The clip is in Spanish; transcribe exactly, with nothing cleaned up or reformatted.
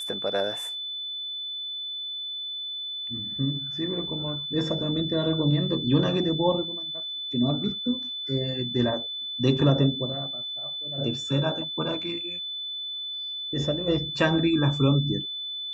temporadas. Ujú. Sí, pero como esa también te la recomiendo. Y una que te puedo recomendar, si es que no has visto, eh, de la, de hecho la temporada pasada fue la tercera temporada que, que salió, es Shangri-La Frontier.